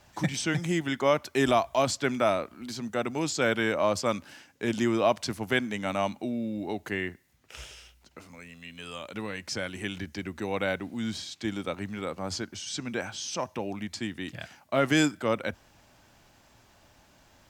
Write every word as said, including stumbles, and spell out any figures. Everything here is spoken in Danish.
kunne de synge helt vildt godt, eller også dem, der ligesom gør det modsatte, og sådan øh, levede op til forventningerne om, uh, okay, det var sådan rimelig neder, det var ikke særlig heldigt, det du gjorde, der at du udstillede dig rimelig der selv. Jeg synes simpelthen, det er så dårligt tv. Ja. Og jeg ved godt, at